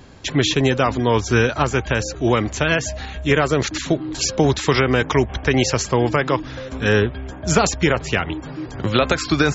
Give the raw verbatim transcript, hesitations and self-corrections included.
Spotkaliśmy się niedawno z A Z S U M C S i razem współtworzymy klub tenisa stołowego z aspiracjami. W latach studenckich